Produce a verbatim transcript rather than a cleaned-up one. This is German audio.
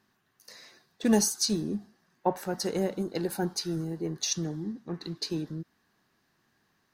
Dynastie opferte er in Elephantine dem Chnum und in Theben